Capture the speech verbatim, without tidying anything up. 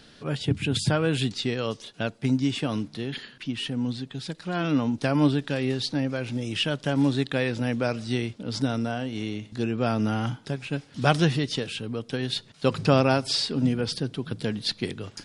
Właśnie przez całe życie, od lat pięćdziesiątych piszę muzykę sakralną. Ta muzyka jest najważniejsza, ta muzyka jest najbardziej znana i grywana. Także bardzo się cieszę, bo to jest doktorat z Uniwersytetu Katolickiego.